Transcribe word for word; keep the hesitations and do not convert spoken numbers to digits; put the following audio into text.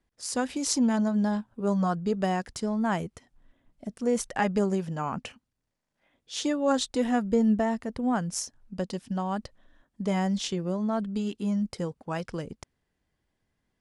Sofia Semyonovna will not be back till night. At least I believe not. She was to have been back at once, but if not, then she will not be in till quite late.